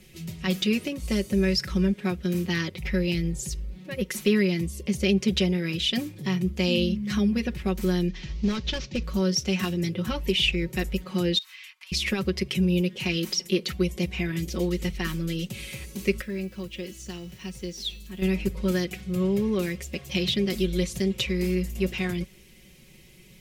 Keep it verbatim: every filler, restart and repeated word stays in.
I do think that the most common problem that Koreans experience is the intergeneration, and they come with a problem not just because they have a mental health issue, but because they struggle to communicate it with their parents or with their family. The Korean culture itself has this, I don't know if you call it rule or expectation, that you listen to your parents.